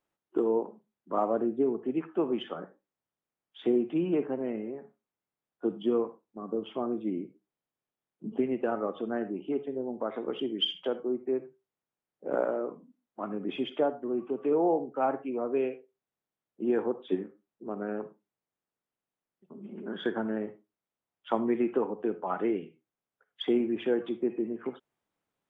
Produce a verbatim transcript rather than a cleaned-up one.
তো বাবার এই যে অতিরিক্ত বিষয় সেইটি এখানে পূজ্য মাধব স্বামীজি তিনি তার রচনায় দেখিয়েছেন, এবং পাশাপাশি বিশিষ্টাদ্বৈতের আহ মানে বিশিষ্টাদ্বৈততেও ওঙ্কার কিভাবে ইয়ে হচ্ছে, মানে সেখানে সম্মিলিত হতে পারে সেই বিষয়টিকে তিনি খুব